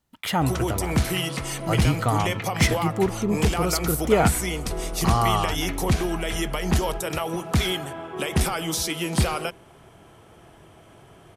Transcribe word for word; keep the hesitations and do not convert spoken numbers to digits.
क्षां कृतवान्। अधिकां क्षतिपूर्तिं पुरस्कृत्य